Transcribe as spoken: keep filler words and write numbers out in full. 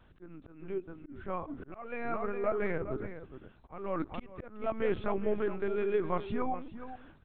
la lebre, la lebre. Allora, quitter la mesa un moment de l'elevació